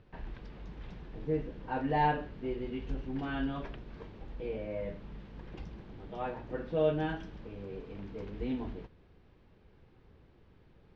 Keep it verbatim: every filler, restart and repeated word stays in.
Entonces, hablar de derechos humanos, eh, no todas las personas eh, entendemos esto.